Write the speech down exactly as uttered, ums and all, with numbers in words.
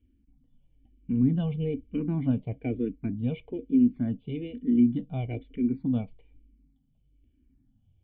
Мы должны продолжать оказывать поддержку инициативе Лиги арабских государств.